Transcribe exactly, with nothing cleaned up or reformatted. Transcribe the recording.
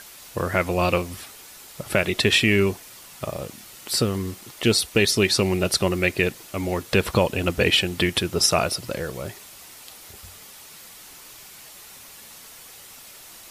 or have a lot of fatty tissue. Uh, some just basically someone that's going to make it a more difficult intubation due to the size of the airway.